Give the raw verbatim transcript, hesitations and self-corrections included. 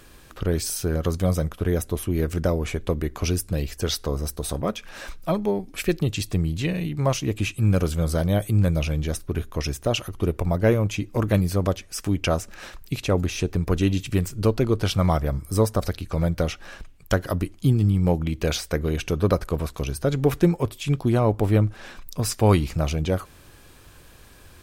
któreś z rozwiązań, które ja stosuję, wydało się Tobie korzystne i chcesz to zastosować, albo świetnie Ci z tym idzie i masz jakieś inne rozwiązania, inne narzędzia, z których korzystasz, a które pomagają Ci organizować swój czas i chciałbyś się tym podzielić, więc do tego też namawiam. Zostaw taki komentarz, tak aby inni mogli też z tego jeszcze dodatkowo skorzystać, bo w tym odcinku ja opowiem o swoich narzędziach,